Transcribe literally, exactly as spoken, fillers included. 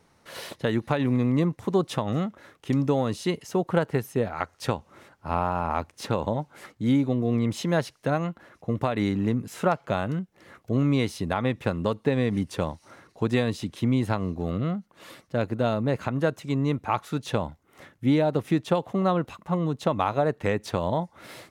자, 육팔육육 님 포도청, 김동원 씨 소크라테스의 악처. 아, 악처. 이이공공 님 심야식당, 공팔이일 님 수락관, 옥미애 씨 남의 편 너 때문에 미쳐, 고재현 씨 김이상궁. 자, 그 다음에 감자튀김님 박수처, We are the future 콩나물 팍팍 묻혀 마가렛 대처.